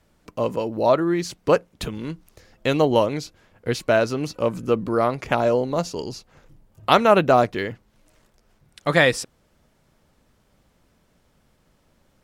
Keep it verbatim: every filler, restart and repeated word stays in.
of a watery sputum in the lungs or spasms of the bronchial muscles. I'm not a doctor. Okay. So